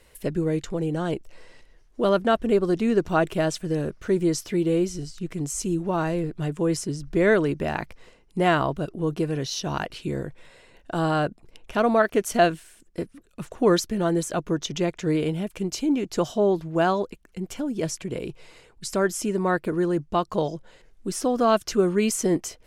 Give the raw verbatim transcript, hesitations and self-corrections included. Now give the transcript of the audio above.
February twenty-ninth. Well, I've not been able to do the podcast for the previous three days, as you can see why. My voice is barely back now, but we'll give it a shot here. Uh, cattle markets have, of course, been on this upward trajectory and have continued to hold well until yesterday. We started to see the market really buckle. We sold off to a recent